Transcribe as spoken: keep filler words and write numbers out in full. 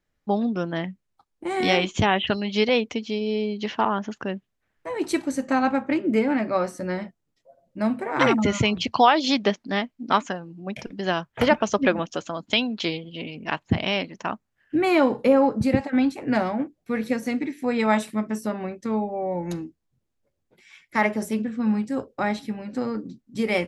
mundo, né? E É, aí se acham no direito de, de falar essas coisas. não, e tipo, você tá lá pra aprender o negócio, né? Não pra. É, você se sente coagida, né? Nossa, muito bizarro. Você já passou por alguma situação assim, de, de assédio e tal? Meu, eu diretamente não, porque eu sempre fui, eu acho que uma pessoa muito. Cara, que eu sempre fui muito, eu acho que muito direta.